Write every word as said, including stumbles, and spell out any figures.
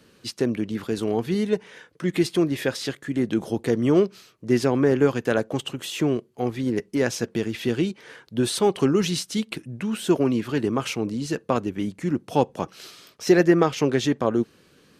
Système de livraison en ville, plus question d'y faire circuler de gros camions. Désormais, l'heure est à la construction en ville et à sa périphérie de centres logistiques d'où seront livrées les marchandises par des véhicules propres. C'est la démarche engagée par le